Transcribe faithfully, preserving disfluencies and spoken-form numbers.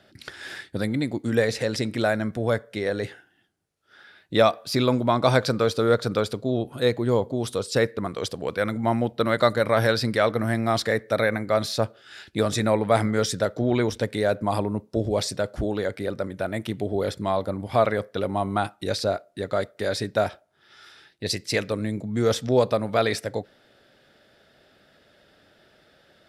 jotenkin niin kuin yleishelsinkiläinen puhekieli. Ja silloin kun mä oon kahdeksantoista, yhdeksäntoista, ku, ei kun joo, kuusitoista, seitsemäntoista-vuotiaana, kun mä oon muuttanut ekan kerran Helsinkiin, alkanut hengaa skeittareiden kanssa, niin on siinä ollut vähän myös sitä kuuliustekijää, että mä oon halunnut puhua sitä kuulia kieltä, mitä nekin puhuu, ja sitten mä oon alkanut harjoittelemaan mä ja sä ja kaikkea sitä. Ja sitten sieltä on niin kuin myös vuotanut välistä koko